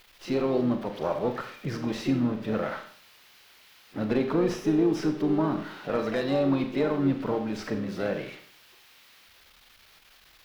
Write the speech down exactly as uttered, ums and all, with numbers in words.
Тировал на поплавок из гусиного пера. Над рекой стелился туман, разгоняемый первыми проблесками зари.